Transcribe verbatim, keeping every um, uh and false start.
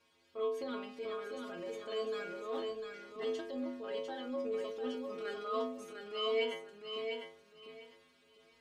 Próximamente van a estar estrenando. De hecho, tengo por ahí para mis otros relojes de